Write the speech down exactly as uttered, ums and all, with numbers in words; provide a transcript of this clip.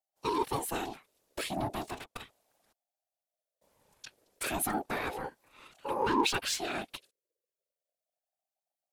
Alvazal prit Nobel dans le pas. Treize ans auparavant, le même Jacques Chirac